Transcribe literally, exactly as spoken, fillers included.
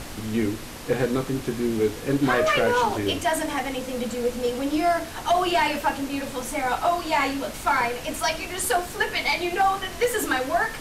you. It had nothing to do with my attraction oh, to you. It doesn't have anything to do with me. When you're, oh yeah, you're fucking beautiful, Sarah. Oh yeah, you look fine. It's like you're just so flippant and you know that this is my work.